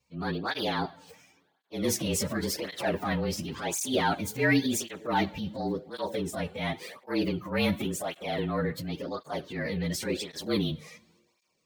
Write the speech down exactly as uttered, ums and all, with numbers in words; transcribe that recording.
money, money out. In this case, if we're just going to try to find ways to give high C out, it's very easy to bribe people with little things like that, or even grant things like that in order to make it look like your administration is winning.